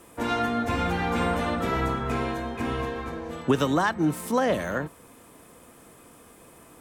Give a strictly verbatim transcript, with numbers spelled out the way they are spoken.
With a Latin flair,